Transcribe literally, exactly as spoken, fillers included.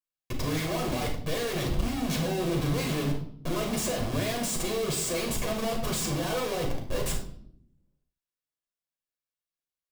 three one, like, they're in a huge hole in the division. And like we said, Rams, Steelers, Saints coming up for Seattle, like, that's